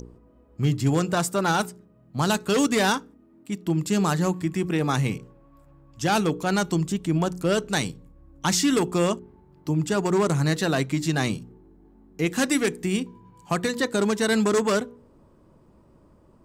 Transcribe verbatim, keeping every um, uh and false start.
मी जिवंत असतानाच मला कळू द्या की तुमचे माझ्यावर किती प्रेम आहे. ज्या लोकांना तुमची किंमत कळत नाही अशी लोक तुमच्याबरोबर राहण्याच्या लायकीची नाही. एखादी व्यक्ती हॉटेलच्या कर्मचाऱ्यांबरोबर